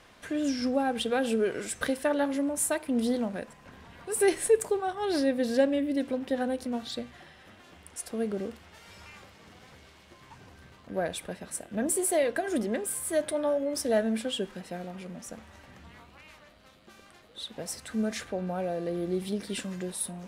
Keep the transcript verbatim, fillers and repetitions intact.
plus jouable. Je sais pas, je, je préfère largement ça qu'une ville en fait. C'est trop marrant, j'avais jamais vu des plans de piranha qui marchaient. C'est trop rigolo. Ouais, je préfère ça. Même si c'est, comme je vous dis, même si ça tourne en rond, c'est la même chose, je préfère largement ça. Je sais pas, c'est too much pour moi, là, les, les villes qui changent de centre.